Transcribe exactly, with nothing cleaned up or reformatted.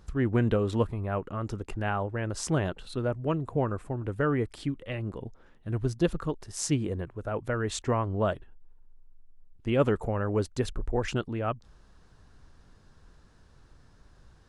Three windows looking out onto the canal ran aslant, so that one corner formed a very acute angle, and it was difficult to see in it without very strong light. The other corner was disproportionately ob-